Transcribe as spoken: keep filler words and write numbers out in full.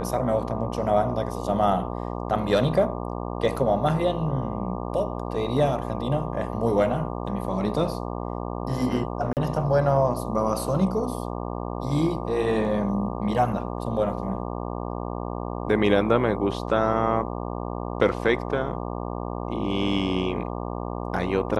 empezar, me gusta mucho una banda que se llama Tambiónica, que es como más bien pop, te diría, argentino. Es muy buena, de mis favoritos. Y Ujú. también están buenos Babasónicos y eh, Miranda, son buenos también. De Miranda me gusta Perfecta y hay otra